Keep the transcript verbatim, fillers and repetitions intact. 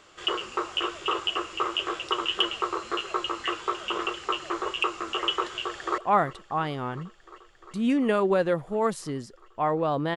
Art, Ion, do you know whether horses are well mannered?